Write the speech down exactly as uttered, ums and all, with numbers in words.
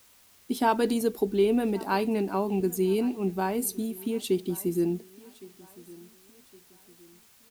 Ich habe diese Probleme mit eigenen Augen gesehen und weiß, wie vielschichtig sie sind.